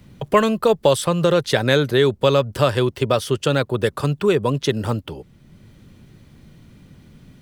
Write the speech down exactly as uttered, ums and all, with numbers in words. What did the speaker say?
ଆପଣଙ୍କ ପସନ୍ଦର ଚ୍ୟାନେଲରେ ଉପଲବ୍ଧ ହେଉଥିବା ସୂଚନାକୁ ଦେଖନ୍ତୁ ଏବଂ ଚିହ୍ନନ୍ତୁ ।